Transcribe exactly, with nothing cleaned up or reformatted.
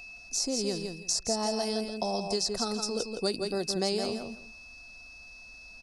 City of Skyland, all disconsolate, great birds mail.